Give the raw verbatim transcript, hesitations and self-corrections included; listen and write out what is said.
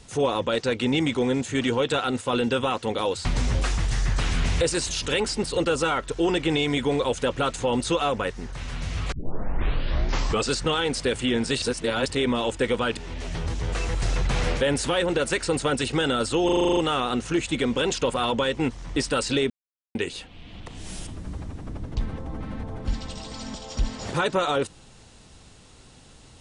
Vorarbeitergenehmigungen für die heute anfallende Wartung aus. Es ist strengstens untersagt, ohne Genehmigung auf der Plattform zu arbeiten. Das ist nur eins der vielen Sicherheitsthemen auf der Gewalt. Wenn zweihundertsechsundzwanzig Männer so nah an flüchtigem Brennstoff arbeiten, ist das lebendig. Piper Alpha